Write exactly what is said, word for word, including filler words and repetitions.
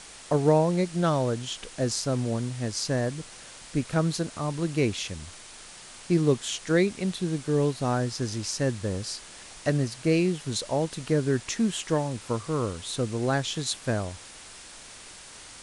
A wrong acknowledged, as someone has said, becomes an obligation. He looked straight into the girl's eyes as he said this, and his gaze was altogether too strong for her, so the lashes fell.